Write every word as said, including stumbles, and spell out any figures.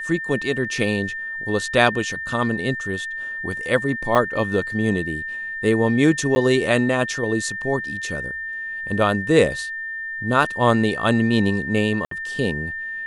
Frequent interchange will establish a common interest with every part of the community. They will mutually and naturally support each other. And on this, not on the unmeaning name of king,